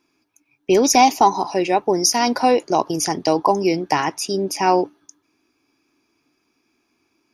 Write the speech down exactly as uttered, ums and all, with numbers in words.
表姐放學去咗半山區羅便臣道公園打韆鞦